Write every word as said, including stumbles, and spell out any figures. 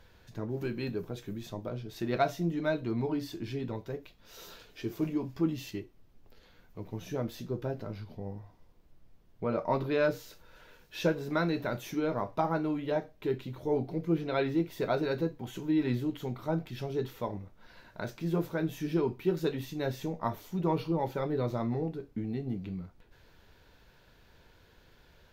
C'est un beau bébé de presque huit cents pages. C'est Les Racines du Mal de Maurice G. Dantec, chez Folio Policier. Donc on suit un psychopathe, hein, je crois. Voilà, Andreas Schatzman est un tueur, un paranoïaque qui croit au complot généralisé, qui s'est rasé la tête pour surveiller les os de son crâne qui changeait de forme. Un schizophrène sujet aux pires hallucinations, un fou dangereux enfermé dans un monde, une énigme.